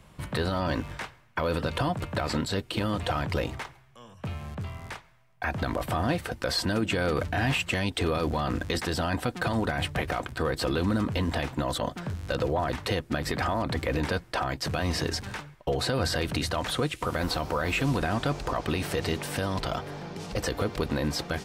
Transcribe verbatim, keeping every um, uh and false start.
design. However, the top doesn't secure tightly. At number five, the Snowjoe Ash J two oh one is designed for cold ash pickup through its aluminum intake nozzle, though the wide tip makes it hard to get into tight spaces. Also, a safety stop switch prevents operation without a properly fitted filter. It's equipped with an inspect